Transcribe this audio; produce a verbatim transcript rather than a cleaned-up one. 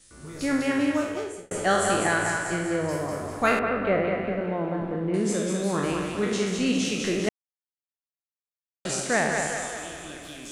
Dear Mammy, what is it? Elsie asked in the alarm, quite forgetting for the moment the news of the morning, which indeed she could never stress.